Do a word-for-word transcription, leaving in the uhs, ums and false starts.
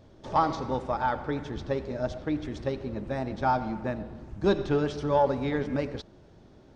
Responsible for our preachers taking us preachers taking advantage of you. You've been good to us through all the years. Make us